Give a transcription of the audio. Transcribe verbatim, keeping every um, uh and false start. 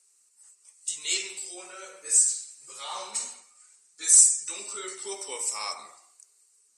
Die Nebenkrone ist braun bis dunkel purpurfarben.